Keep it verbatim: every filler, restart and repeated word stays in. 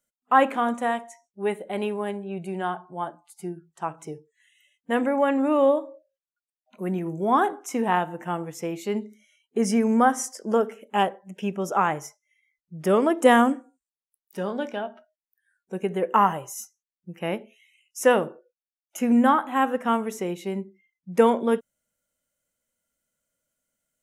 eye contact with anyone you do not want to talk to. Number one rule, when you want to have a conversation, is you must look at the people's eyes. Don't look down. Don't look up. Look at their eyes. Okay? So, to not have a conversation, don't look